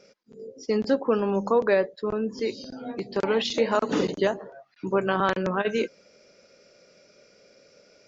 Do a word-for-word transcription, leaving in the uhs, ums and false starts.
sinzi ukuntu umukobwa yatunzi itoroshi hakurya mbona ahantu hari